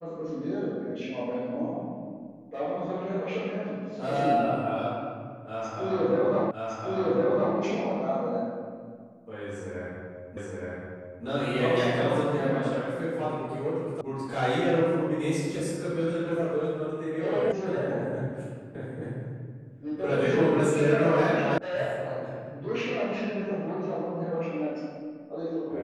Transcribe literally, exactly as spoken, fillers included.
caso brasileira, que tinha uma maré menor, estava na zona de rebaixamento. Se fosse, Aham, se fosse aham, reserva da, se fosse aham. reserva da última rodada, né? Pois é, pois é. Não, e, Só, e aquela zona de rebaixamento foi foda, porque o outro que tava por cair era o Fluminense que tinha sido campeão da Libertadores no ano anterior. pois é. Então, Pra ver como o dois, dois brasileiro não é, não é. finalistas, é, dois finalistas da Libertadores, a zona de rebaixamento. Olha aí, só coisa.